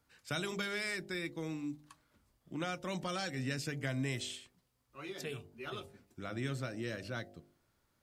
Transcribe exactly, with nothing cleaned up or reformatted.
Sale un bebé este, con una trompa larga, ya es el Ganesh. Oye, oh, yeah, sí, sí. La diosa, yeah, exacto.